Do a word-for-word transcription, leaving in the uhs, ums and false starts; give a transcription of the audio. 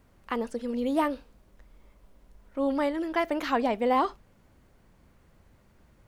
อ่านหนังสือพิมพ์วันนี้หรือยังรู้ไหมเรื่องนึงใกล้เป็นข่าวใหญ่ไปแล้ว